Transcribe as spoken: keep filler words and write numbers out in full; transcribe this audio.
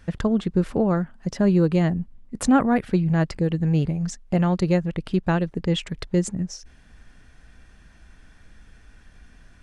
I've told you before, I tell you again, it's not right for you not to go to the meetings and altogether to keep out of the district business.